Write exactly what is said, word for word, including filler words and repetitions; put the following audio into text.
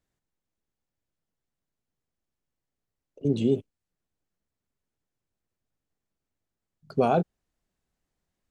Entendi. Claro.